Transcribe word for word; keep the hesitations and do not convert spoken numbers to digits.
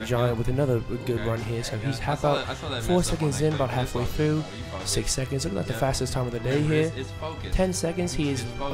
Giant with another good okay. run here, so he's half out, that, four seconds in, about halfway through, six seconds, looking like the fastest time of the day here, ten seconds, he is